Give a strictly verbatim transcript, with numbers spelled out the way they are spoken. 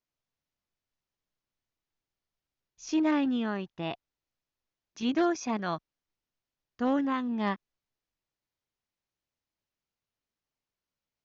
市内において、自動車の盗難が